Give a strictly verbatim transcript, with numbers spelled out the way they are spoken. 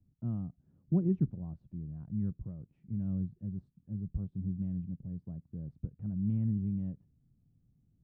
Uh, what is your philosophy of that and your approach, you know, as, as, a, as a person who's managing a place like this, but kind of managing it